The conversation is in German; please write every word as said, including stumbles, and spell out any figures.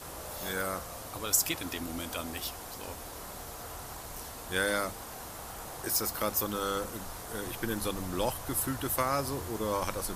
Ja. Aber das geht in dem Moment dann nicht. So. Ja, ja. Ist das gerade so eine, ich bin in so einem Loch gefühlte Phase oder hat das eine